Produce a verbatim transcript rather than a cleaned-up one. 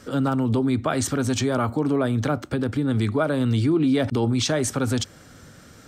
în anul două mii paisprezece, iar acordul a intrat pe deplin în vigoare în iulie două mii șaisprezece.